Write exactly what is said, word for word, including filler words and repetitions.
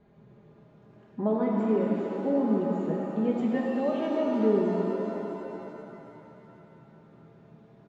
Молодец, умница, я тебя тоже люблю.